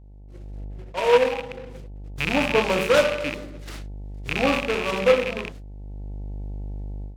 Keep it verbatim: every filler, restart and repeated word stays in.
او زموږ په مذهب کې زموږ پیغمبر